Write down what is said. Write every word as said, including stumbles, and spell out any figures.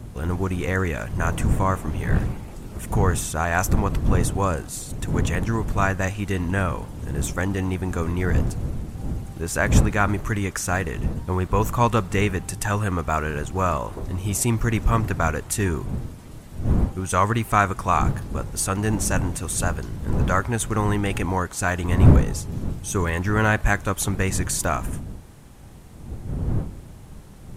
in a woody area not too far from here. Of course, I asked him what the place was, to which Andrew replied that he didn't know, and his friend didn't even go near it. This actually got me pretty excited, and we both called up David to tell him about it as well, and he seemed pretty pumped about it too. It was already five o'clock, but the sun didn't set until seven, and the darkness would only make it more exciting anyways, so Andrew and I packed up some basic stuff.